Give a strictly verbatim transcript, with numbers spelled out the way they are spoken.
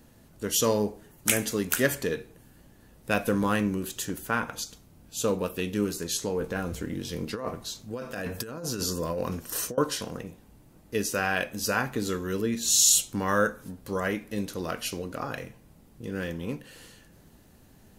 They're so mentally gifted that their mind moves too fast. So what they do is they slow it down through using drugs. What that does is, though, unfortunately, is that Zach is a really smart, bright, intellectual guy. You know what I mean?